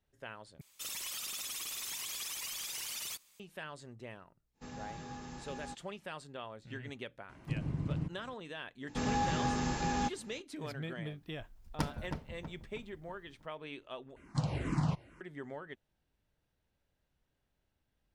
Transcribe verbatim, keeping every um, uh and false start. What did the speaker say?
thousand. twenty thousand down, right? So that's twenty thousand dollars mm-hmm. you're going to get back. Yeah. But not only that, you're twenty thousand. You just made two hundred grand. Mid, yeah. Uh, and and you paid your mortgage probably uh, part of your mortgage.